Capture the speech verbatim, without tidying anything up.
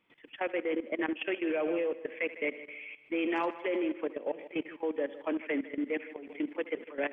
to travel, and, and I'm sure you're aware of the fact that they're now planning for the all-stakeholders conference, and therefore it's important for us